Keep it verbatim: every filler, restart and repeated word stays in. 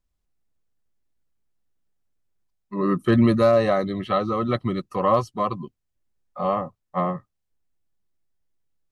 والفيلم ده يعني مش عايز اقول لك من التراث برضو. اه اه.